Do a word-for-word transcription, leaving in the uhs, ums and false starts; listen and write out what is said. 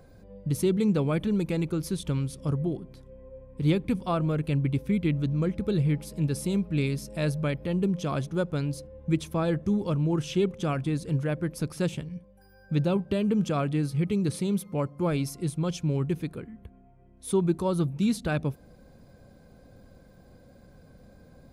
disabling the vital mechanical systems, or both. Reactive armor can be defeated with multiple hits in the same place as by tandem charged weapons, which fire two or more shaped charges in rapid succession. Without tandem charges, hitting the same spot twice is much more difficult. So because of these type of